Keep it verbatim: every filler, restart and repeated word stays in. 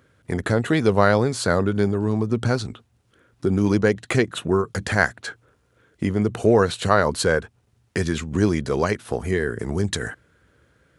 In the country, the violins sounded in the room of the peasant. The newly baked cakes were attacked. Even the poorest child said, "It is really delightful here in winter."